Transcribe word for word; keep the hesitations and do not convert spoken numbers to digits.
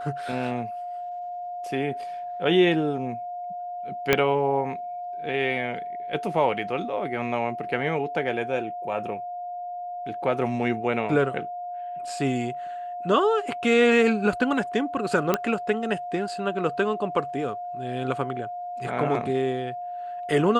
Mm, sí. Oye, el... pero... Eh, ¿es tu favorito el dos? ¿Qué onda, weón? Porque a mí me gusta caleta del cuatro. El cuatro es muy bueno. Claro, El... sí. No, es que los tengo en Steam, porque, o sea, no es que los tenga en Steam, sino que los tengo en compartido eh, en la familia. Es como Ah, que el uno